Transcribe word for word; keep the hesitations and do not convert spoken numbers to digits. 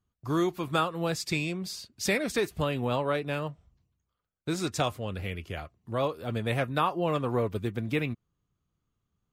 group of Mountain West teams. San Diego State's playing well right now. This is a tough one to handicap. I mean, they have not won on the road, but they've been getting